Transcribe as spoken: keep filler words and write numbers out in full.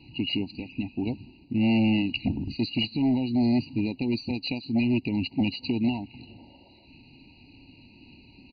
фиксировка някога. Но с изключително важно нещо, приятел, и сега част от неговите мъжки мечти отнал.